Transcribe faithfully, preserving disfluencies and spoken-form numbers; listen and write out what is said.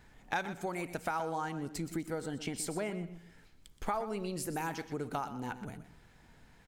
Evan Fournier at the foul line with two free throws and a chance to win probably means the Magic would have gotten that win.